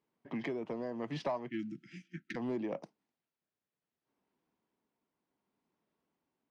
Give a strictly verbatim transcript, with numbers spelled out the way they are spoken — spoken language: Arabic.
كل كده تمام، مفيش طعم كبده. كملي بقى.